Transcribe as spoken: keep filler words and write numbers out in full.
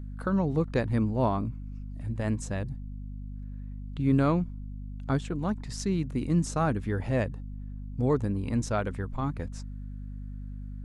Colonel looked at him long, and then said, "Do you know, I should like to see the inside of your head, more than the inside of your pockets."